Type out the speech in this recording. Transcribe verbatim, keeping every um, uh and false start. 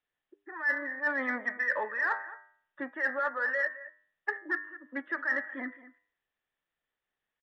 Ben izlemeyeyim gibi oluyor. Ki keza böyle birçok hani film